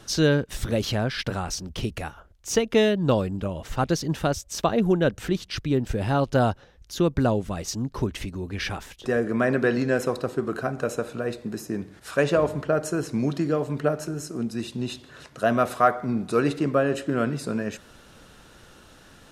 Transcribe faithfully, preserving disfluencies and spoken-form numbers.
Frecher Straßenkicker. Zecke Neuendorf hat es in fast zweihundert Pflichtspielen für Hertha zur blau-weißen Kultfigur geschafft. Der gemeine Berliner ist auch dafür bekannt, dass er vielleicht ein bisschen frecher auf dem Platz ist, mutiger auf dem Platz ist und sich nicht dreimal fragt, soll ich den Ball jetzt spielen oder nicht, sondern er